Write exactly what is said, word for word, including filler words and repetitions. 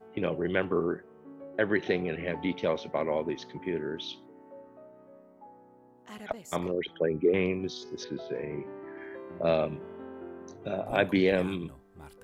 you know, remember everything and have details about all these computers. Commodore's playing games. This is a um, uh, I B M